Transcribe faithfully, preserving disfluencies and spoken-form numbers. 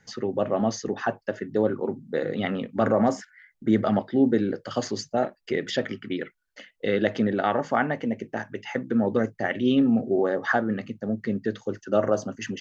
مصر وبره مصر وحتى في الدول الأوروبية، يعني بره مصر بيبقى مطلوب التخصص ده بشكل كبير. لكن اللي اعرفه عنك انك انت بتحب موضوع التعليم وحابب انك انت ممكن تدخل تدرس، ما فيش